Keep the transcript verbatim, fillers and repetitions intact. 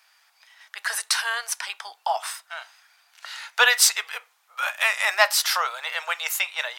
because it turns people off. Mm. But it's... It, it, and that's true. And, and when you think, you know,